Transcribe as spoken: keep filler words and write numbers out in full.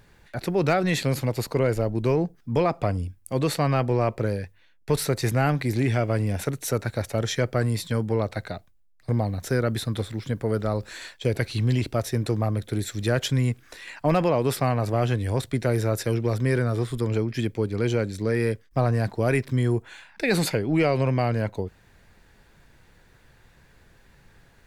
a to bolo dávnejšie, len som na to skoro aj zabudol, bola pani. Odoslaná bola pre v podstate známky zlyhávania srdca, taká staršia pani, s ňou bola taká normálna dcéra, by som to slušne povedal, že aj takých milých pacientov máme, ktorí sú vďační. A ona bola odoslaná na zváženie hospitalizácia, už bola zmierená s osudom, že určite pôjde ležať, zleje, mala nejakú arytmiu. Tak ja som sa jej ujal normálne ako